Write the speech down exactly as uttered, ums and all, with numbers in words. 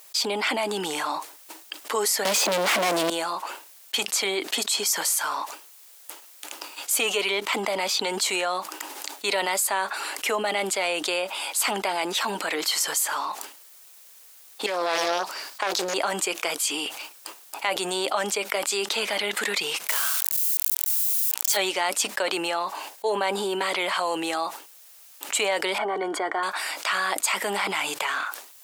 보호하시는 하나님이여, 보호하시는 하나님이여, 빛을 비추소서. 세계를 판단하시는 주여, 일어나사 교만한 자에게 상당한 형벌을 주소서. 여호와여, 악인이 언제까지 악인이 언제까지 개가를 부르리이까? 저희가 짓거리며 오만히 말을 하오며 죄악을 행하는 자가 다 자긍하나이다.